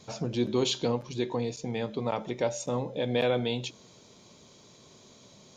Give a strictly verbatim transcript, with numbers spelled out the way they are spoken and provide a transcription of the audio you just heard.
O máximo de dois campos de conhecimento na aplicação é meramente